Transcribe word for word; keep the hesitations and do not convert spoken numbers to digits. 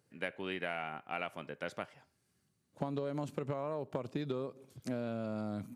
de acudir a, a la Fonteta Espagia. Cuando hemos preparado el partido, eh,